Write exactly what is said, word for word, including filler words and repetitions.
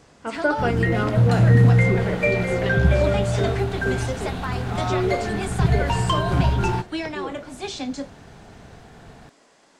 I'll stop by an email whatsoever for next week. Well, thanks to the cryptic missive sent by the Jackal to his cyber soulmate, we are now in a position to